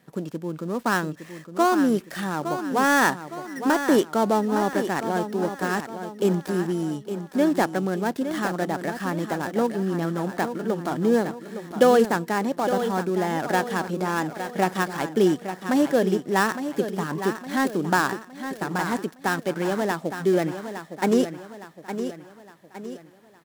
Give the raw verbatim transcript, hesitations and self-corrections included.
คุณอิทธิบุญคุณผู้ฟังก็มีข่าวบอกว่ามติกบง.ประกาศลอยตัวก๊าซ เอ็น จี วี เนื่องจากประเมินว่าทิศทางระดับราคาในตลาดโลกยังมีแนวโน้มปรับลดลงต่อเนื่องโดยสั่งการให้ปตท.ดูแลราคาเพดานราคาขายปลีกไม่ให้เกินลิตรละ สิบสามจุดห้าศูนย์ บาท สามบาทห้าสิบสตางค์เป็นระยะเวลาหกเดือนอันนี้อันนี้อันนี้